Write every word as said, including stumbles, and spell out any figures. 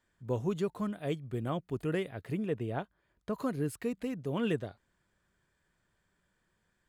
ᱵᱟᱹᱦᱩ ᱡᱚᱠᱷᱚᱱ ᱟᱭᱤᱡ ᱵᱮᱱᱟᱣ ᱯᱩᱛᱲᱟᱹᱭ ᱟᱹᱠᱷᱨᱤᱧ ᱞᱮᱫᱮᱭᱟ ᱛᱚᱠᱷᱚᱱ ᱨᱟᱹᱥᱠᱟᱹᱛᱮᱭ ᱫᱚᱱ ᱞᱮᱫᱟ ᱾